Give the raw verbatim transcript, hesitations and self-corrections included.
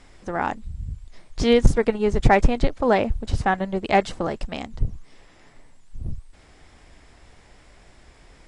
the rod. To do this, we're going to use a tritangent fillet, which is found under the edge fillet command.